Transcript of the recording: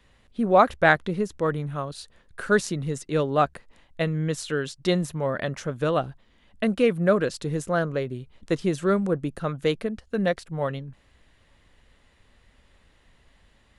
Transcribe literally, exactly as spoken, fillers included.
He walked back to his boarding-house, cursing his ill luck, and Messrs. Dinsmore and Travilla, and gave notice to his landlady that his room would become vacant the next morning.